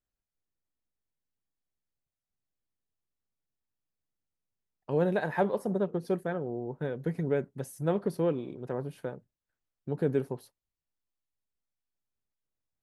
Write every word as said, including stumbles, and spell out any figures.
هو انا لا انا حابب اصلا بيتر كول سول فعلا وبريكنج باد، بس ناركوس هو اللي ما تابعتوش فعلا. ممكن اديله فرصه.